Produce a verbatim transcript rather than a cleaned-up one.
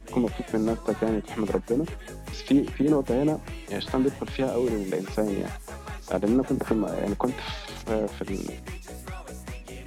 تكون مبسوط من نفسك يعني تحمد ربنا. بس في في نقطة هنا يعني الشيطان بيدخل فيها قوي للإنسان يعني. لأن أنا كنت في الم... يعني كنت في, في ال...